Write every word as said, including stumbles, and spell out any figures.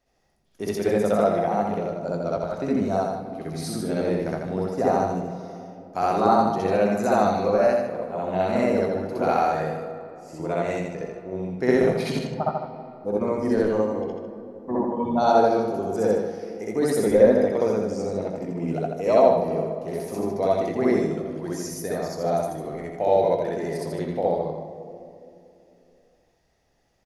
Esperienza pratica anche da, da parte mia, che ho vissuto in America per molti anni, parlando, generalizzando, eh, a una media culturale, sicuramente un pelo per non dire proprio profonare tutto zero. E questo chiaramente cosa bisogna attribuirla? È ovvio che è frutto anche quello di quel sistema scolastico che poco ha preteso, ben poco